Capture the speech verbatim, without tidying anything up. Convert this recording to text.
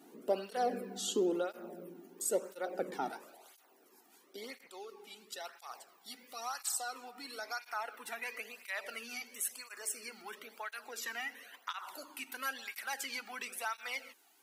पंद्रह, सोलह, सत्रह, अठारह, एक, दो, तीन, चार, पाँच, ये पांच साल वो भी लगातार पूछा गया, कहीं गैप नहीं है। इसकी वजह से ये मोस्ट इंपॉर्टेंट क्वेश्चन है। आपको कितना लिखना चाहिए बोर्ड एग्जाम में,